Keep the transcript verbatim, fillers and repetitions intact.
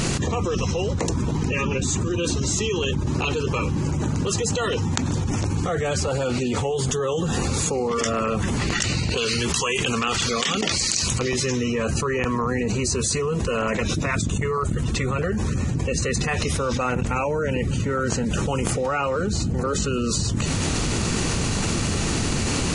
cover the hole, and I'm going to screw this and seal it onto the boat. Let's get started. All right, guys, so I have the holes drilled for uh, the new plate and the mount to go on. I'm using the uh, three M Marine Adhesive Sealant. Uh, I got the Fast Cure fifty-two hundred. It stays tacky for about an hour, and it cures in twenty-four hours versus